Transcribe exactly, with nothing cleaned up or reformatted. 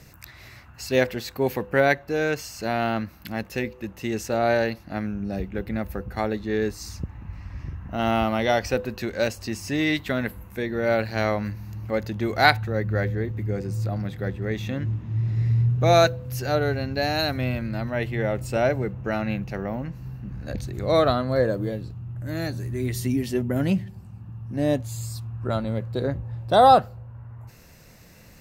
Stay after school for practice. Um, I take the T S I. I'm like looking up for colleges. Um, I got accepted to S T C, trying to figure out how what to do after I graduate because it's almost graduation. But other than that, I mean, I'm right here outside with Brownie and Tyrone. Let's see. Hold on, wait up, guys. Let's see. Do you see yourself, Brownie? That's Brownie right there. Tyrone!